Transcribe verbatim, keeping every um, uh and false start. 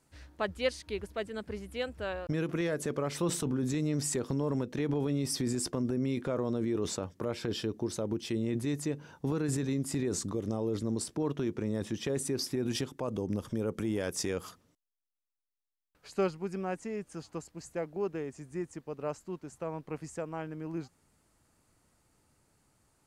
поддержки господина президента. Мероприятие прошло с соблюдением всех норм и требований в связи с пандемией коронавируса. Прошедшие курс обучения дети выразили интерес к горнолыжному спорту и принять участие в следующих подобных мероприятиях. Что ж, будем надеяться, что спустя годы эти дети подрастут и станут профессиональными лыжниками.